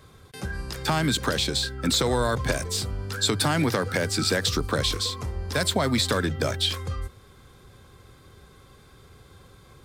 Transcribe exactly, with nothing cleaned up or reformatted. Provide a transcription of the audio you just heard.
Time is precious, and so are our pets. So time with our pets is extra precious. That's why we started Dutch.